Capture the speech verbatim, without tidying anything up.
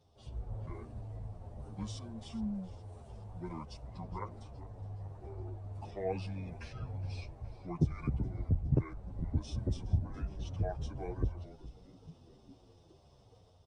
Listen to whether it's direct, uh, causal cues or it's anecdotal. Okay? Listen to the way he talks about it.